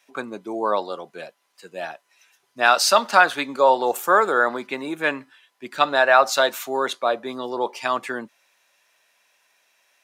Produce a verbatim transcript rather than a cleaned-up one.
open the door a little bit to that. Now, sometimes we can go a little further, and we can even become that outside force by being a little counter.